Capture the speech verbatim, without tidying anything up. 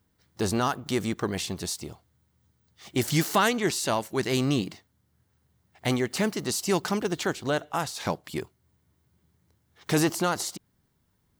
does not give you permission to steal. If you find yourself with a need and you're tempted to steal, come to the church. Let us help you. Because it's not stealing.